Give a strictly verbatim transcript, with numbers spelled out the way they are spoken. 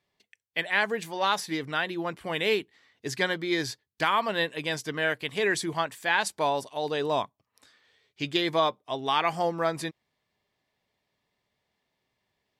an average velocity of ninety-one point eight is going to be as dominant against American hitters who hunt fastballs all day long. He gave up a lot of home runs in